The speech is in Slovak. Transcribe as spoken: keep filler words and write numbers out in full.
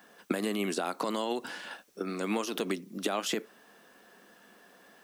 menením zákonov. Môžu to byť ďalšie